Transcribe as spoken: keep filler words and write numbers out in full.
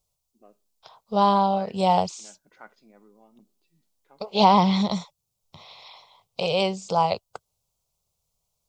but Wow, by yeah yes. attracting everyone to come. Yeah. It is like